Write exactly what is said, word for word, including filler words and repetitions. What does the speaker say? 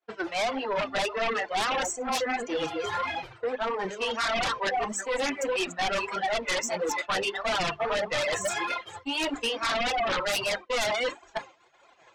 The manual regular Allison Davies, who owned the Hyatt, were considered to be medal contenders in his twenty twelve Olympics. He and the Hyatt were ranked fifth